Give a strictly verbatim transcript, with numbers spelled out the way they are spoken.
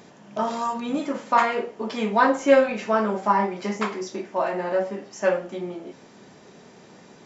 uh we need to find okay once here reach one oh five we just need to speak for another fif~ seventeen minutes